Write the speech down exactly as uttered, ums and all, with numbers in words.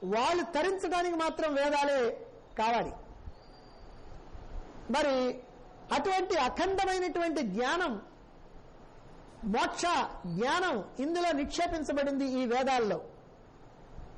వాళ్ళు తరించడానికి మాత్రం వేదాలే కావాలి. మరి అటువంటి అఖండమైనటువంటి జ్ఞానం, మోక్ష జ్ఞానం ఇందులో నిక్షేపించబడింది ఈ వేదాల్లో.